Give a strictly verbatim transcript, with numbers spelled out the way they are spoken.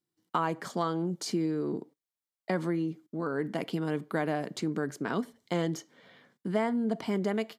I clung to every word that came out of Greta Thunberg's mouth. And then the pandemic